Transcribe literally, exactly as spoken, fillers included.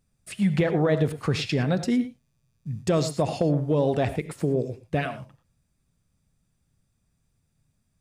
if you get rid of Christianity, does the whole world ethic fall down?